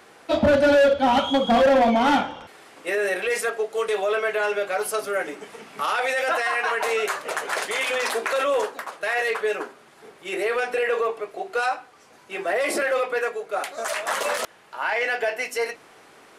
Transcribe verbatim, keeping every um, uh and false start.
ప్రజల యొక్క ఆత్మ గౌరవమా? ఏదైనా రిలేషన్ కుక్క ఉంటే ఓలమేట మీద కరుస్తా చూడండి, ఆ విధంగా తయారైనటువంటి వీళ్ళు ఈ కుక్కలు తయారైపోయారు. ఈ రేవంత్ రెడ్డి ఒక కుక్క, ఈ మహేష్ రెడ్డి ఒక పెద్ద కుక్క. ఆయన గతి చరిత్ర